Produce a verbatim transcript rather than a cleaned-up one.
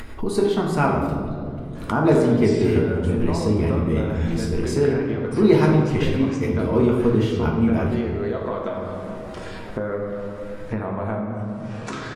حوصله‌اش هم سر رفته بود. قبل از اینکه به مدرسه یعنی به انگلیس برسه، روی همین کشتی ادعای خودش مبنی بر